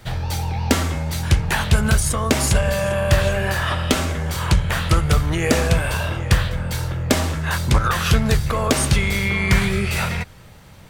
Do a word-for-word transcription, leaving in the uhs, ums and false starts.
Pęta na słońce, pęta na mnie. Mroczne kości